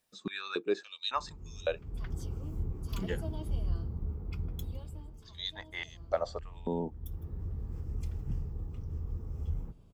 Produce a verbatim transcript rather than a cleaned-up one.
subido de precio a lo menos cinco dólares. Ya. Si bien, eh, para nosotros